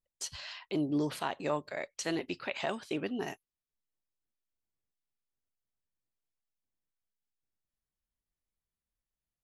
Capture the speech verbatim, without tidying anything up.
and low-fat yogurt, and it'd be quite healthy, wouldn't it?